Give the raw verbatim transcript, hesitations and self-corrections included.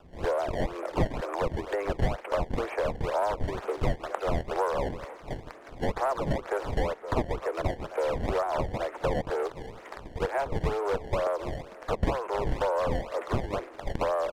It has to do with um, proposals for agreement for